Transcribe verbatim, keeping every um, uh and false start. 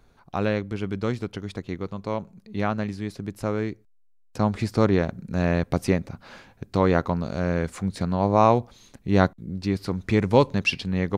ale jakby żeby dojść do czegoś takiego, no to ja analizuję sobie cały, całą historię e, pacjenta. To jak on e, funkcjonował, jak, gdzie są pierwotne przyczyny jego